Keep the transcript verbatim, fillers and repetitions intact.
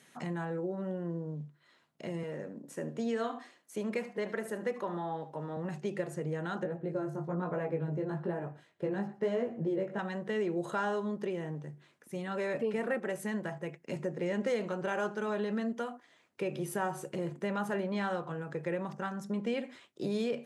en algún eh, sentido, sin que esté presente como, como un sticker sería, ¿no? Te lo explico de esa forma para que lo entiendas claro. Que no esté directamente dibujado un tridente, sino que sí. qué representa este, este tridente y encontrar otro elemento que quizás esté más alineado con lo que queremos transmitir y